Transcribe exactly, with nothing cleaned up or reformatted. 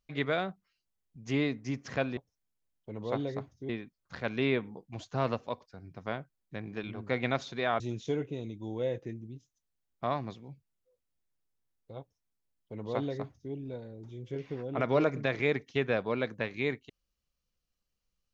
تيجي بقى، دي دي تخلي. فانا بقول صح لك صح دي تخليه مستهدف اكتر، انت فاهم، لان مم. الهوكاجي نفسه ليه قاعد. جينشيروكي يعني جواه تيلد بيست. اه مظبوط. صح. فانا بقول صح لك صح. انت تقول آه، جينشيروكي، بقول انا لك بقول لجواه لك تيلد ده بيست. غير كده، بقول لك ده غير كده.